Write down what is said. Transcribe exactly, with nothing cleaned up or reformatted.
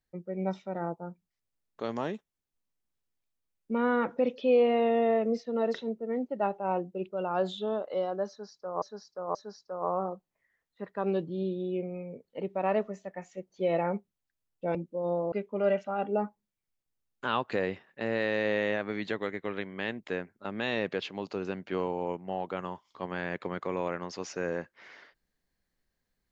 un po' indaffarata. Come mai? Ma perché mi sono recentemente data al bricolage e adesso sto, adesso sto, adesso sto cercando di mm, riparare questa cassettiera, che è un po' che colore farla. Ah, ok. E avevi già qualche colore in mente? A me piace molto, ad esempio, Mogano come, come colore. Non so se...